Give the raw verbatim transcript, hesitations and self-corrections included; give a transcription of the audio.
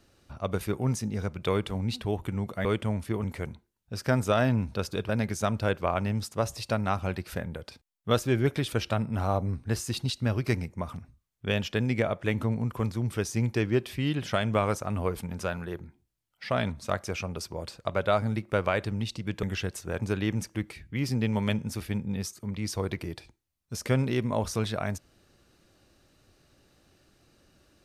aber für uns in ihrer Bedeutung nicht hoch genug eine Bedeutung führen können. Es kann sein, dass du etwa eine Gesamtheit wahrnimmst, was dich dann nachhaltig verändert. Was wir wirklich verstanden haben, lässt sich nicht mehr rückgängig machen. Wer in ständiger Ablenkung und Konsum versinkt, der wird viel Scheinbares anhäufen in seinem Leben. Schein, sagt's ja schon das Wort, aber darin liegt bei weitem nicht die Bedeutung geschätzt werden, unser Lebensglück, wie es in den Momenten zu finden ist, um die es heute geht. Es können eben auch solche Einzelheiten